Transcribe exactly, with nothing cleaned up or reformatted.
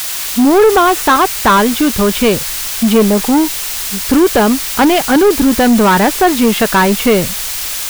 મૂળમાં સાત તાલ જૂથો છે, જે લઘુ, ધ્રુતમ અને અનુધ્રુતમ દ્વારા સર્જી શકાય છે.